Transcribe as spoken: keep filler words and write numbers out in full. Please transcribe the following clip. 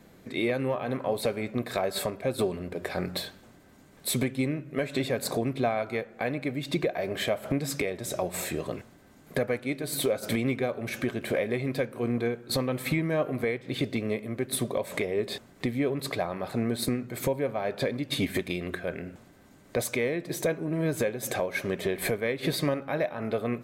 eher nur einem auserwählten Kreis von Personen bekannt. Zu Beginn möchte ich als Grundlage einige wichtige Eigenschaften des Geldes aufführen. Dabei geht es zuerst weniger um spirituelle Hintergründe, sondern vielmehr um weltliche Dinge in Bezug auf Geld, die wir uns klar machen müssen, bevor wir weiter in die Tiefe gehen können. Das Geld ist ein universelles Tauschmittel, für welches man alle anderen